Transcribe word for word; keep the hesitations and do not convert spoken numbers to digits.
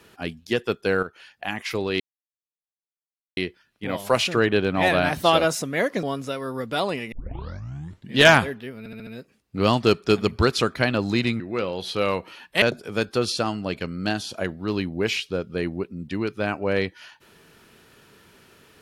I get that they're actually, you know, well, frustrated and all man, that. I thought so. us American ones that were rebelling against. Yeah, they're doing it. Well, the the, the Brits are kind of leading the will, so that that does sound like a mess. I really wish that they wouldn't do it that way.